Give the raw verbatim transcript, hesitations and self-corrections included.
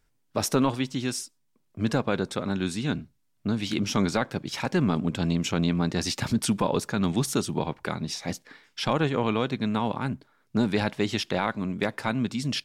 Was dann noch wichtig ist, Mitarbeiter zu analysieren. Ne, wie ich eben schon gesagt habe, ich hatte in meinem Unternehmen schon jemanden, der sich damit super auskannt und wusste das überhaupt gar nicht. Das heißt, schaut euch eure Leute genau an. Ne, wer hat welche Stärken und wer kann mit diesen